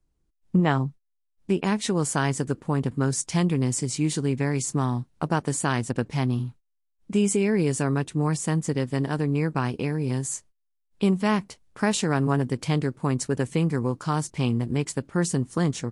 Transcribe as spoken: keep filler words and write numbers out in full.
No. The actual size of the point of most tenderness is usually very small, about the size of a penny. These areas are much more sensitive than other nearby areas. In fact, pressure on one of the tender points with a finger will cause pain that makes the person flinch or